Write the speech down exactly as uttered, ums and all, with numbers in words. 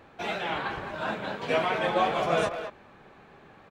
Jangan dibawa